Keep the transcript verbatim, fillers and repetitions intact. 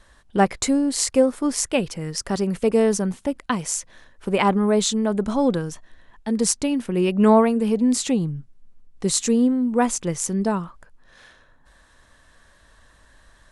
like two skilful skaters cutting figures on thick ice for the admiration of the beholders, and disdainfully ignoring the hidden stream, the stream restless and dark.